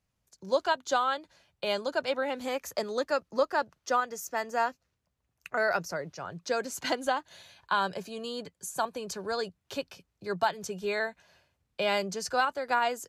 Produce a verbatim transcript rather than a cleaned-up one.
look up John and look up Abraham Hicks and look up look up John Dispenza, or I'm sorry, John, Joe Dispenza. Um, if you need something to really kick your butt into gear, and just go out there, guys,